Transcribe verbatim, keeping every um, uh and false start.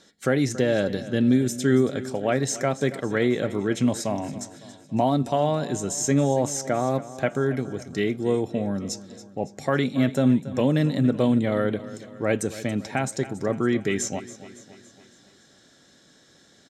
Freddy's Dead then moves through a kaleidoscopic array of original songs. Ma and Pa is a sing-along ska peppered with day-glow horns, while party anthem Bonin' in the Boneyard rides a fantastic rubbery bass line.